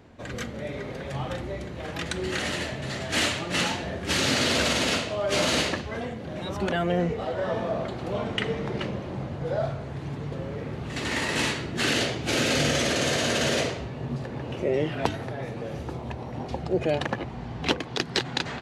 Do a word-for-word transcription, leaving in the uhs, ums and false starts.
Let's go down there. Okay. Okay.